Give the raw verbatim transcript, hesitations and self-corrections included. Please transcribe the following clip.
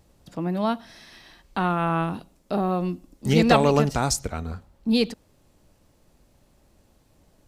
spomenula. A, um, nie je to ale len tá strana. Nie je to